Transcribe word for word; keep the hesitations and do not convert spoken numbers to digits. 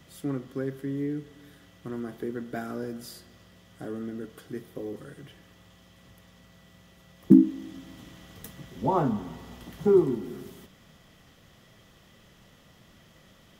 Just wanted to play for you one of my favorite ballads, I Remember Clifford. One, two.